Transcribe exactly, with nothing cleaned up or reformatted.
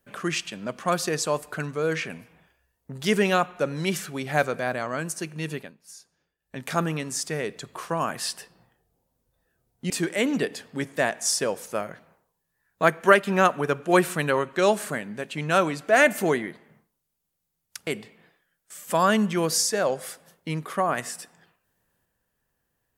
Christian, the process of conversion, giving up the myth we have about our own significance and coming instead to Christ. You to end it with that self, though, like breaking up with a boyfriend or a girlfriend that you know is bad for you. Ed, find yourself in Christ.